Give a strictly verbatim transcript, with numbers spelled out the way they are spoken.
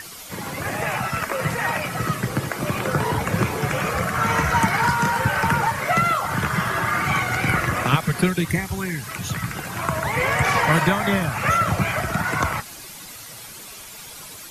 Opportunity Cavaliers. Ordonez.